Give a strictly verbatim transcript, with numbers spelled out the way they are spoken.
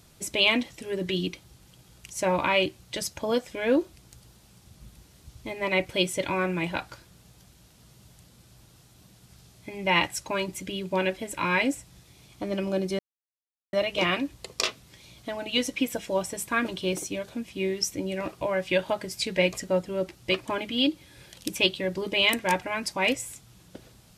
this band through the bead. So I just pull it through and then I place it on my hook. And that's going to be one of his eyes. And then I'm going to do that again. And I'm going to use a piece of floss this time in case you're confused and you don't, or if your hook is too big to go through a big pony bead. You take your blue band, wrap it around twice,